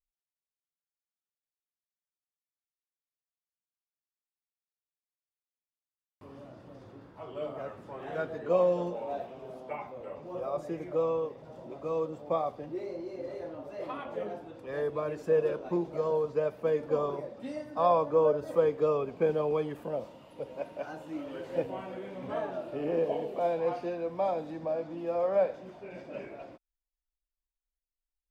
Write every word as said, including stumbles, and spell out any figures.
I love got, you got the gold. Y'all see the gold? The gold is popping. Everybody say that poop gold is that fake gold. All gold is fake gold, depending on where you're from. I see you. Yeah, if you find that shit in the mountains, you might be all right.